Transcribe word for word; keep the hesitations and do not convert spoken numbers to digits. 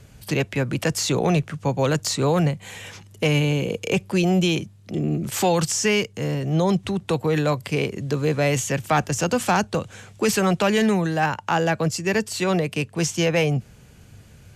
più abitazioni, più popolazione eh, e quindi mh, forse eh, non tutto quello che doveva essere fatto è stato fatto. Questo non toglie nulla alla considerazione che questi eventi